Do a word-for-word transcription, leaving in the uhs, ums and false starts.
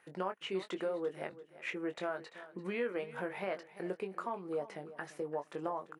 did not choose to go with him, she returned, rearing her head and looking calmly at him as they walked along.